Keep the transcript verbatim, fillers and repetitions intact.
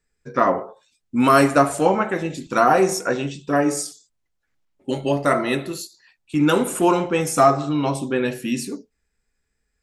tal. Mas da forma que a gente traz, a gente traz comportamentos que não foram pensados no nosso benefício